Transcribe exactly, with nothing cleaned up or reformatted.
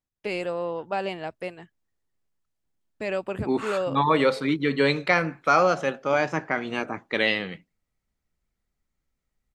pero valen la pena. Pero, por Uf, ejemplo, no, yo soy, yo, yo encantado de hacer todas esas caminatas, créeme.